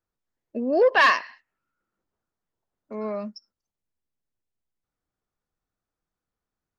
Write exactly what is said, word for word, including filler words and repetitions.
五百。嗯。